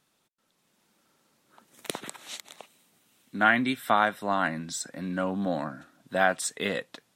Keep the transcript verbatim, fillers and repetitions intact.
Ninety-five lines and no more, that's it.